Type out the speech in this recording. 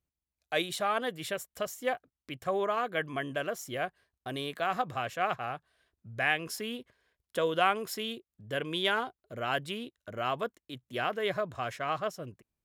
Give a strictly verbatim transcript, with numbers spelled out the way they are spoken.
ऐशानदिशस्थस्य पिथौरागढ्मण्डलस्य अनेकाः भाषाः, ब्याङ्ग्सी, चौदाङ्ग्सी, दर्मिया, राजी, रावत् इत्यादयः भाषाः सन्ति।